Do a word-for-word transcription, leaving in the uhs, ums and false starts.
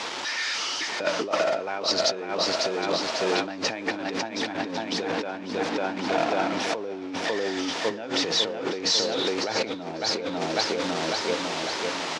that allows us to allows us to allows us to maintain kind of defence mechanisms that don't that don't fully fully notice or at least or at least recognise recognise recognise recognise.